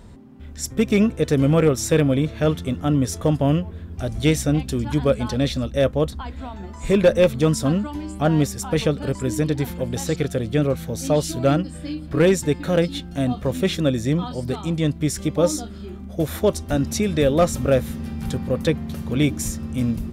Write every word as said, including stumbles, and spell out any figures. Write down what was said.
Speaking at a memorial ceremony held in UNMISS compound adjacent to Juba International Airport, Hilda F. Johnson, UNMISS Special Representative of the Secretary General for South Sudan, praised the courage and professionalism of the Indian peacekeepers who fought until their last breath to protect colleagues in